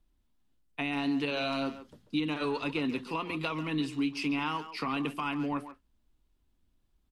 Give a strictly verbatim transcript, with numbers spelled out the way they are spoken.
And, uh, you know, again, the Colombian government is reaching out, trying to find more